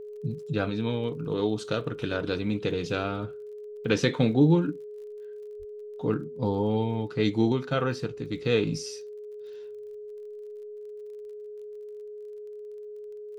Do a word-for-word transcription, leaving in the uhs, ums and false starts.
Ya mismo lo voy a buscar porque la verdad sí me interesa. Parece con Google. Col- oh, ok, Google Car Certificates.